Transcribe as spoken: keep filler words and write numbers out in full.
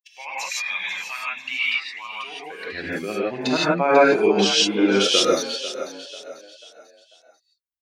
Handball und Spiele statt.